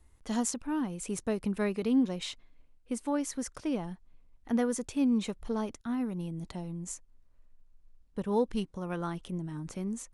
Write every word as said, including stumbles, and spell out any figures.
To her surprise, he spoke in very good English. His voice was clear, and there was a tinge of polite irony in the tones. "But all people are alike in the mountains.